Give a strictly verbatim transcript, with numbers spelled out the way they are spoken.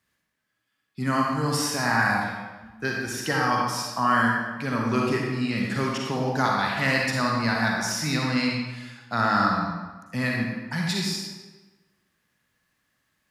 You know, I'm real sad that the scouts aren't going to look at me and Coach Cole got my head telling me I have a ceiling. Um, and I just,